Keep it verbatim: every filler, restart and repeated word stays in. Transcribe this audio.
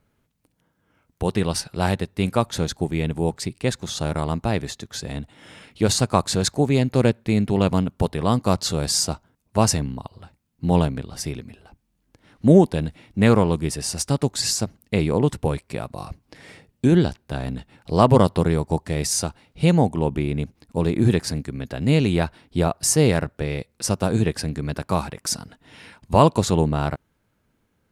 Potilas lähetettiin kaksoiskuvien vuoksi keskussairaalan päivystykseen, jossa kaksoiskuvien todettiin tulevan potilaan katsoessa vasemmalle molemmilla silmillä. Muuten neurologisessa statuksessa ei ollut poikkeavaa. Yllättäen laboratoriokokeissa hemoglobiini oli yhdeksänkymmentäneljä ja C R P sata yhdeksänkymmentäkahdeksan. Valkosolumäärä